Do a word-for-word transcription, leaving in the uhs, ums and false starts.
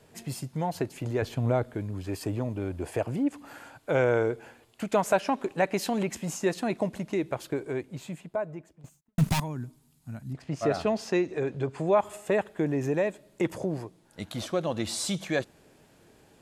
Explicitement, cette filiation-là que nous essayons de, de faire vivre, euh, tout en sachant que la question de l'explicitation est compliquée, parce qu'il euh, ne suffit pas d'expliciter en parole. Voilà. L'explicitation, voilà. c'est euh, de pouvoir faire que les élèves éprouvent. Et qu'ils soient dans des situations